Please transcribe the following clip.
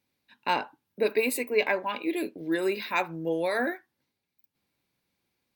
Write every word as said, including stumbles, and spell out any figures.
Uh, but basically, I want you to really have more